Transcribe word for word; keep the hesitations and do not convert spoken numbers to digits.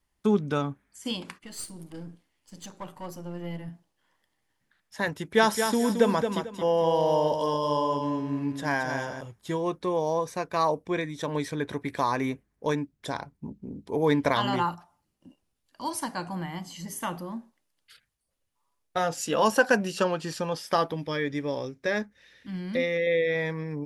Sud. Sì, più a sud, se c'è qualcosa da vedere. Senti, più a sud, ma tipo, ehm, cioè, Kyoto, Osaka, oppure diciamo isole tropicali, o, en- cioè, o entrambi. Allora, Osaka com'è? Ci sei stato? Ah sì, Osaka diciamo ci sono stato un paio di volte. Mm.